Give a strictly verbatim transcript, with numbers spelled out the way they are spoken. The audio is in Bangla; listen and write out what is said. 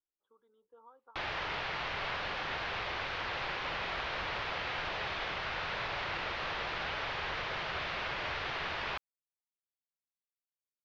ছুটি নিতে হয় তাহলে